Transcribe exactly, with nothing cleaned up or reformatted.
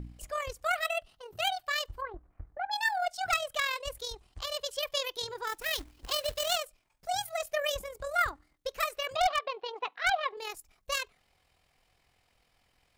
Score is four hundred thirty-five points. Let me know what you guys got on this game and if it's your favorite game of all time. And if it is, please list the reasons below, because there may have been things that I have missed that